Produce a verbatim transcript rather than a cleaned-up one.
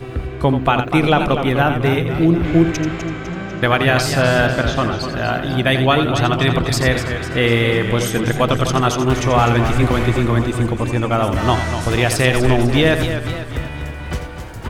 compartir la propiedad de un U C de varias eh, personas, y da igual, o sea, no tiene por qué ser eh, pues entre cuatro personas un ocho al veinticinco, veinticinco, veinticinco por ciento cada uno, no, podría ser uno un diez.